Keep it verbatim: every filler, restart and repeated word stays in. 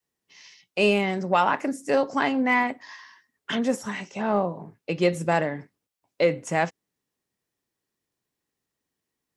And while I can still claim that, I'm just like, yo, it gets better. It definitely